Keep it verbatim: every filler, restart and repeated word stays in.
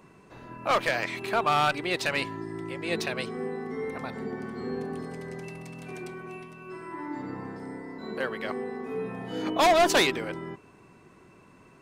Okay, come on, give me a Timmy. Give me a Timmy. Come on. There we go. Oh, that's how you do it.